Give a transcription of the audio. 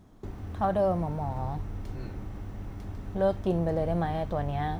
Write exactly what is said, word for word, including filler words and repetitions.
เท่าเดิมหมอหมอเลิกกินไปเลยได้ไหมตัวเนี้ย